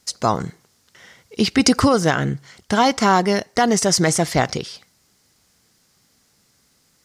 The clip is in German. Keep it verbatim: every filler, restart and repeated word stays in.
bauen. Ich biete Kurse an. Drei Tage, dann ist das Messer fertig.